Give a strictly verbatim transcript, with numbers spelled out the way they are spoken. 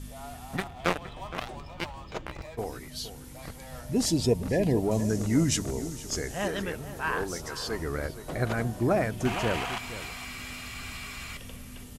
This is a better one than usual, said Gillian, rolling a cigarette, and I'm glad to tell it.